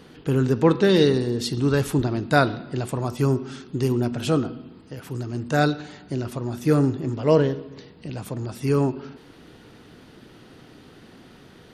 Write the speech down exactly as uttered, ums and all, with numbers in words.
Pero el deporte, eh, sin duda, es fundamental en la formación de una persona, es fundamental en la formación en valores, en la formación